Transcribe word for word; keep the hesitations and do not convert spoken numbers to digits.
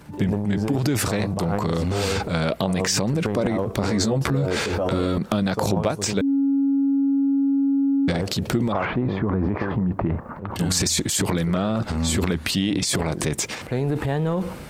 Mais, mais pour de vrai, donc euh, euh, Alexander par, par exemple, euh, un acrobate là, qui peut marcher sur les extrémités. Donc c'est sur, sur les mains, sur les pieds et sur la tête. Playing the piano